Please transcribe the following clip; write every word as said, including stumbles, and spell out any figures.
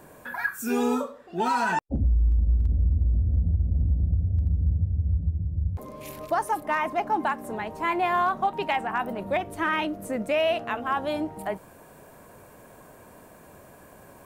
two, one. What's up guys, welcome back to my channel. Hope you guys are having a great time. Today I'm having a